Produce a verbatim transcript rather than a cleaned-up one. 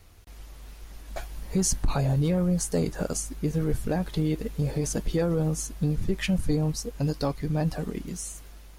His pioneering status is reflected in his appearance in fiction films and documentaries.